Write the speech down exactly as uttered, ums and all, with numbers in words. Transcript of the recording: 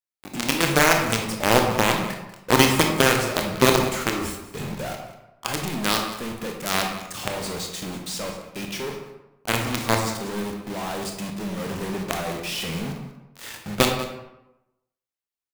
even that means all bunk? Or do you think there's a bit of truth in that? I do not think that God calls us to self-hatred. I think he calls us to live lives deeply motivated by shame. But